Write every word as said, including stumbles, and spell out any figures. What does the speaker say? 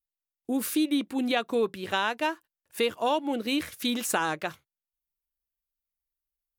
U Philipp und Jakobi Raga, für Arm und Reich viel sagen.